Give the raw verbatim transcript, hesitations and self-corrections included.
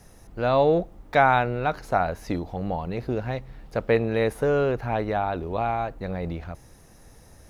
แล้วการรักษาสิวของหมอนี่คือให้จะเป็นเลเซอร์ทายาหรือว่ายังไงดีครับ